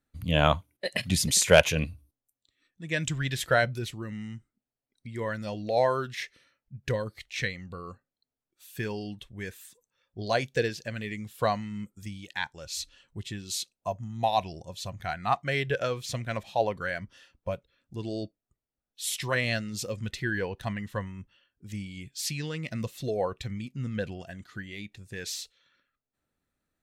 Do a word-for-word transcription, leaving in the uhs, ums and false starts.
you know, do some stretching. Again, to re-describe this room, you're in a large, dark chamber filled with light that is emanating from the Atlas, which is a model of some kind, not made of some kind of hologram, but little strands of material coming from the ceiling and the floor to meet in the middle and create this